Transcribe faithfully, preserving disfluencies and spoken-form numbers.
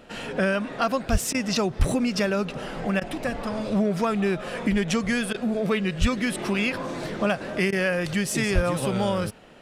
Euh, avant de passer déjà au premier dialogue, on a tout un temps où on voit une, une joggeuse, où on voit une joggeuse courir. Voilà. Et euh, Dieu sait, euh, en ce moment... Euh...